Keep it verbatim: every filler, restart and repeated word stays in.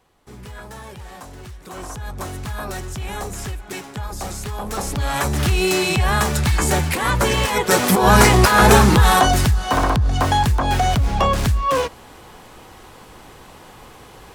Твой запах полотенце впитался, словно сладкий яд. Закаты — это твой аромат.